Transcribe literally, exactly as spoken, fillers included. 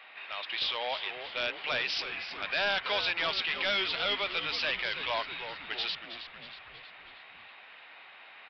last we saw in third place. And there Korzeniowski goes over the Niseko clock, which is